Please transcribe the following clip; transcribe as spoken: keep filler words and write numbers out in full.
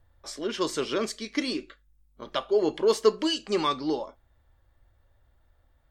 Слышался женский крик. Но такого просто быть не могло.